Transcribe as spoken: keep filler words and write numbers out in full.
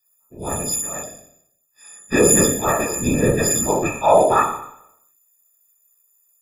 What is good? This is what is needed. This is what we all want.